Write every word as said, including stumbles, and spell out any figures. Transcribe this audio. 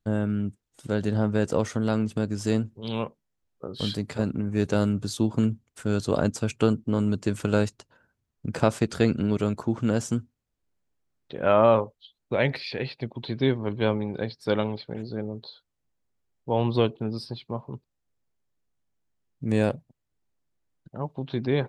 ähm, weil den haben wir jetzt auch schon lange nicht mehr gesehen. Ja, Und das, den könnten wir dann besuchen für so ein, zwei Stunden und mit dem vielleicht einen Kaffee trinken oder einen Kuchen essen. ja, eigentlich echt eine gute Idee, weil wir haben ihn echt sehr lange nicht mehr gesehen und warum sollten wir das nicht machen? Ja, Ja, gute Idee.